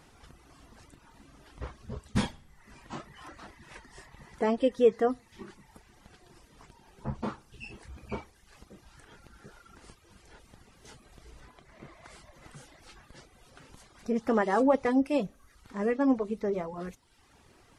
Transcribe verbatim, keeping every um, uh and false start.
Tanque quieto. ¿Quieres tomar agua, Tanque? A ver, dame un poquito de agua, a ver.